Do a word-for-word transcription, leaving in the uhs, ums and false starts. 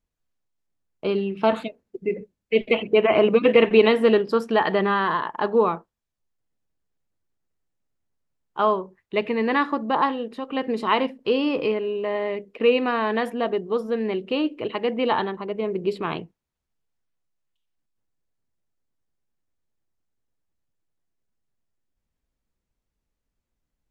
الفرخة بتتفتح كده، البرجر بينزل الصوص، لا ده انا اجوع. اه لكن ان انا اخد بقى الشوكولات مش عارف ايه، الكريمة نازلة بتبظ من الكيك، الحاجات دي لا، انا الحاجات دي ما بتجيش معايا.